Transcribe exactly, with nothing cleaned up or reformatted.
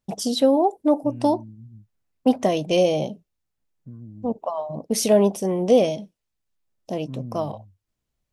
日常のうことん。みたいで、うん。なんか、後ろに積んでたりうとか、ん。